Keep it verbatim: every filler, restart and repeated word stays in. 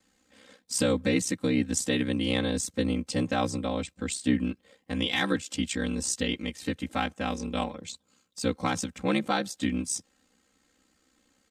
So basically, the state of Indiana is spending ten thousand dollars per student, and the average teacher in the state makes fifty-five thousand dollars. So a class of twenty-five students